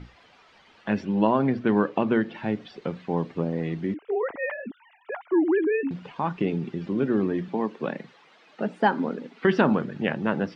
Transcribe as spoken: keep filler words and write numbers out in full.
as long as there were other types of foreplay. Talking is literally foreplay. For some women. For some women, yeah, not necessarily.